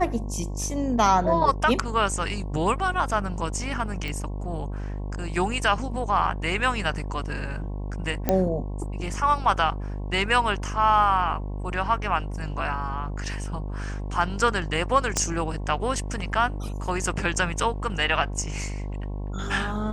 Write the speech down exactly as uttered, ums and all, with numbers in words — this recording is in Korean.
하기 지친다는 어, 딱 느낌? 그거였어. 이 뭘 말하자는 거지? 하는 게 있었고, 그 용의자 후보가 네 명이나 됐거든. 근데 어, 이게 상황마다 네 명을 다 고려하게 만드는 거야. 그래서 반전을 네 번을 주려고 했다고 싶으니까 거기서 별점이 조금 내려갔지. 아.